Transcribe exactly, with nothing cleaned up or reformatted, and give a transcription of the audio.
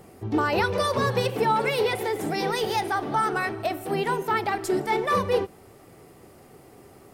My uncle will be furious, this really is a bummer. If we don't find our tooth, then I'll be